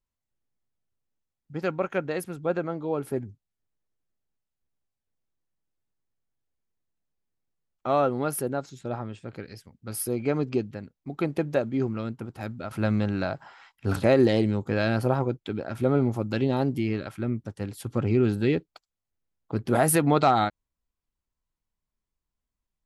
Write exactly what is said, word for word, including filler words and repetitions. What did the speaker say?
بيتر باركر ده اسم سبايدر مان جوه الفيلم. اه الممثل نفسه صراحة مش فاكر اسمه، بس جامد جدا. ممكن تبدأ بيهم لو انت بتحب افلام ال- الخيال العلمي وكده. انا صراحة كنت افلام المفضلين عندي هي الافلام بتاعت السوبر هيروز ديت. كنت بحس بمتعة.